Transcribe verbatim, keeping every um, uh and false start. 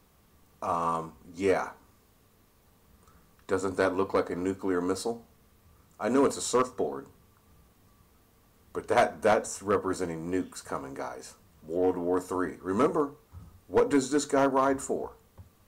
Um, yeah. Doesn't that look like a nuclear missile? I know it's a surfboard, but that that's representing nukes coming, guys. World War Three. Remember, what does this guy ride for?